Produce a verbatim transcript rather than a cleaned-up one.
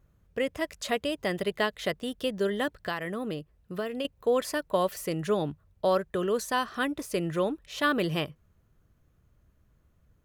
पृथक छठे तंत्रिका क्षति के दुर्लभ कारणों में वर्निक कोर्साकॉफ़ सिंड्रोम और टोलोसा हंट सिंड्रोम शामिल हैं।